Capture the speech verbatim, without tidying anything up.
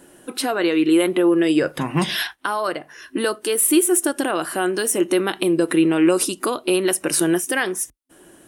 mucha variabilidad entre uno y otro. Uh-huh. Ahora, lo que sí se está trabajando es el tema endocrinológico en las personas trans.